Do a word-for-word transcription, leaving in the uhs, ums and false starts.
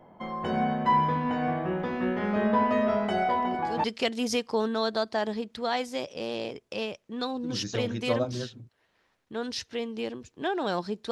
O que eu quero dizer com não adotar rituais é, é, é não nos Mas isso é um ritual lá prendermos. mesmo. Não nos prendermos. Não, não é um ritual.